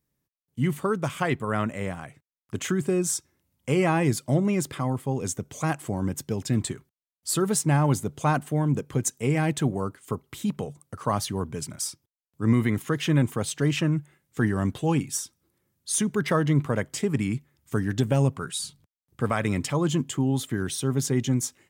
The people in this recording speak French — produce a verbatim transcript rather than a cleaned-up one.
You've heard the hype around A I. The truth is, A I is only as powerful as the platform it's built into. ServiceNow is the platform that puts A I to work for people across your business, removing friction and frustration for your employees, supercharging productivity for your developers, providing intelligent tools for your service agents,